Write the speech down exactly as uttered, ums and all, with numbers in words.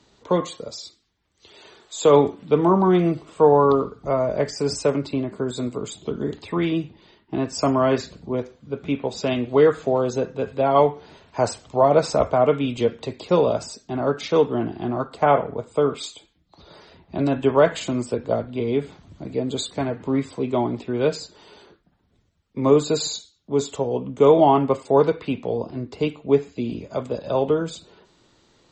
approach this. So the murmuring for uh, Exodus seventeen occurs in verse three, and it's summarized with the people saying, "Wherefore is it that thou hast brought us up out of Egypt to kill us and our children and our cattle with thirst?" And the directions that God gave, again, just kind of briefly going through this, Moses was told, "Go on before the people and take with thee of the elders